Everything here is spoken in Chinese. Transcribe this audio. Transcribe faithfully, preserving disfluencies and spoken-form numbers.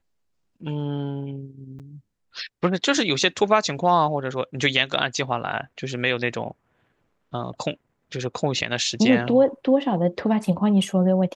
嗯，不是，就是有些突发情况啊，或者说你就严格按计划来，就是没有那种嗯空，就是空闲的时你有间。多多少的突发情况？你说的问题。